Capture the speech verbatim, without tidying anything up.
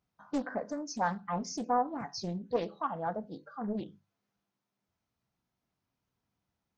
亦可增强癌细胞亚群对化疗的抵抗力。